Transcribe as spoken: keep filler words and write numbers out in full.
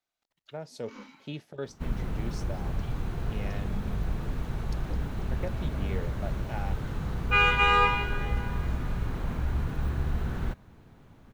So he first introduced that in, I forget the year, but uh,